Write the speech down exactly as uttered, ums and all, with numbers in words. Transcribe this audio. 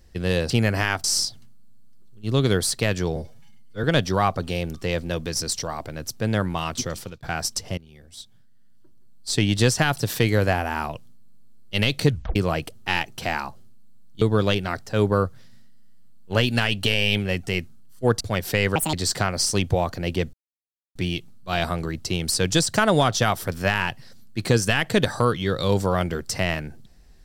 this fifteen and a half. When you look at their schedule, they're going to drop a game that they have no business dropping. It's been their mantra for the past ten years. So you just have to figure that out. And it could be like at Cal. October, late in October, late night game. They they fourteen point favorite. They just kind of sleepwalk and they get beat by a hungry team. So just kind of watch out for that because that could hurt your over under ten.